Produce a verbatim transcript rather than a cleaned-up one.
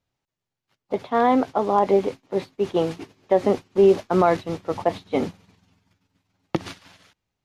The time allotted for speaking doesn't leave a margin for question.